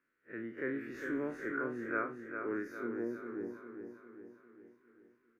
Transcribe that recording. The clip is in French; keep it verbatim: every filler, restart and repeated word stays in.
Elle y qualifie souvent ses candidats pour les seconds tours.